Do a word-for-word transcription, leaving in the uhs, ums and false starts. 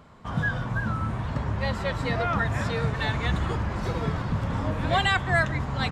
You gotta search the other parts too, now and again. One after every, like,